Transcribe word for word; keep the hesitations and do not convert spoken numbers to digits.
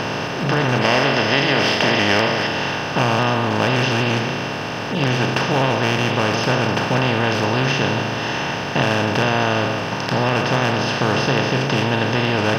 bring them out of the video studio. Um, I usually use a twelve eighty by seven twenty resolution, and uh, a lot of times for say a fifteen minute video that